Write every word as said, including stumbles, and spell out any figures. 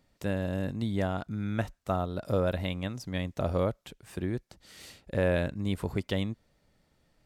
eh, nya metal-örhängen som jag inte har hört förut. Eh, ni får skicka in